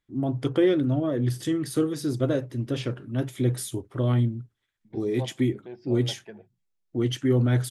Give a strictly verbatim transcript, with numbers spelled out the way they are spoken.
منطقيا ان هو الستريمينج سيرفيسز بدات تنتشر، نتفليكس وبرايم واتش بالظبط، بي كنت لسه اقول لك واتش كده. واتش بي او ماكس